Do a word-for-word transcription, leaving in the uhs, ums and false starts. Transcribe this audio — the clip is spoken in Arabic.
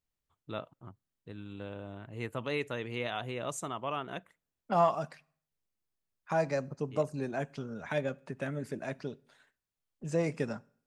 لا. ال... هي طب ايه، طيب هي هي اصلا عبارة عن اكل؟ اه اكل. حاجة بتضاف للاكل، حاجة بتتعمل في الاكل زي كده.